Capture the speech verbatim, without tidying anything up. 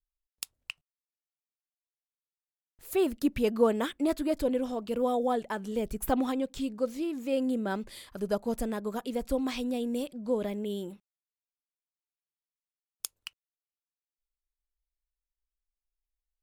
Faith Kipyegon ni atugetwo ni ruhonge rwa World Athletics ta muhanyoki nguthi thi ngima thutha kuhotana ngoga ithatu mahenya-ini ngurani.